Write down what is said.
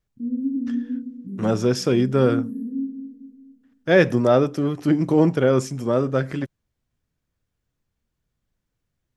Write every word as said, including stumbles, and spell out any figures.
Mas essa aí da. É, do nada tu, tu encontra ela, assim, do nada dá aquele.